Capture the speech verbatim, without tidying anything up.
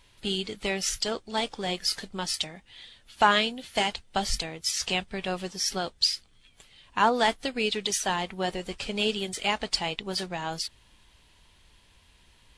speed their stilt-like legs could muster, fine fat bustards scampered over the slopes. I'll let the reader decide whether the Canadian's appetite was aroused.